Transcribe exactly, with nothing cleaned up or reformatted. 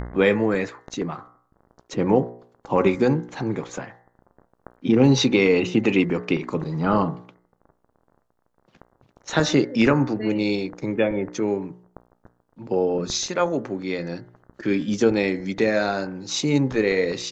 외모에 속지마. 제목 덜 익은 삼겹살. 이런 식의 시들이 몇 개 있거든요. 사실 이런 네. 부분이 굉장히 좀 뭐 시라고 보기에는 그 이전에 위대한 시인들의